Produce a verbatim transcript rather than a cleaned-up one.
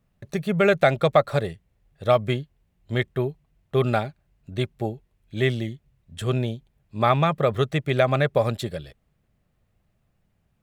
ଏତିକିବେଳେ ତାଙ୍କ ପାଖରେ ରବି, ମିଟୁ, ଟୁନା, ଦୀପୁ, ଲିଲି, ଝୁନି, ମାମା ପ୍ରଭୃତି ପିଲାମାନେ ପହଞ୍ଚିଗଲେ।